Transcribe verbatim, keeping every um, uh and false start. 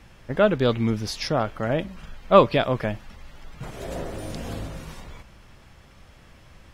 I gotta be able to move this truck, right? Oh, yeah, okay.